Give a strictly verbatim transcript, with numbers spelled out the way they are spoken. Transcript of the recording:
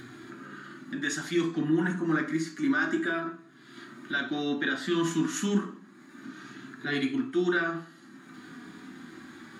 en desafíos comunes como la crisis climática, la cooperación sur-sur, la agricultura,